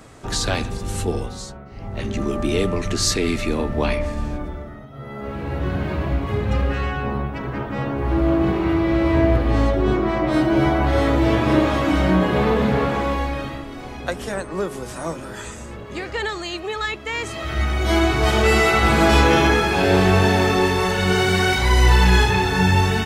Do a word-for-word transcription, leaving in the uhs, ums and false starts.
side of the Force, and you will be able to save your wife. I can't live without her. You're gonna leave me like this?